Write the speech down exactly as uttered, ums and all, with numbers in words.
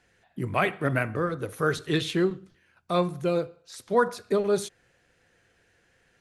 You might remember the first issue of the Sports Illustrated